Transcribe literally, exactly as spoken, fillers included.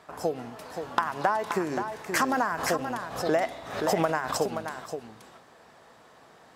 คมอ่านได้คือคมนาคมและคมนาคม